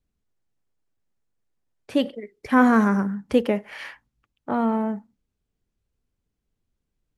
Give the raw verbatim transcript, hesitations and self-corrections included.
ठीक है। हाँ हाँ हाँ हाँ ठीक है। आ,